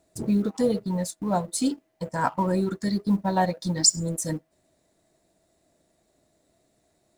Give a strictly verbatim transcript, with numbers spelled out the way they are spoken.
Bi urterekin eskua utzi eta hogei urterekin palarekin hasi nintzen.